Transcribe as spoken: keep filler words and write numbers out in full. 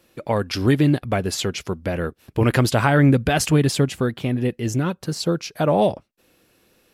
are driven by the search for better. But when it comes to hiring, the best way to search for a candidate is not to search at all.